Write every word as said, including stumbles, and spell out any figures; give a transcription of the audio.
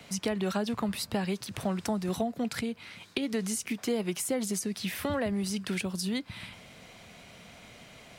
musicale de Radio Campus Paris qui prend le temps de rencontrer et de discuter avec celles et ceux qui font la musique d'aujourd'hui.